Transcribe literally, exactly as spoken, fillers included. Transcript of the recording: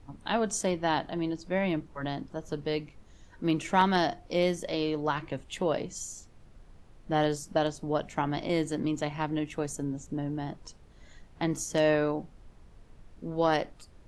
I would say that, I mean, it's very important. That's a big, I mean, trauma is a lack of choice. That is, that is what trauma is. It means I have no choice in this moment. And so what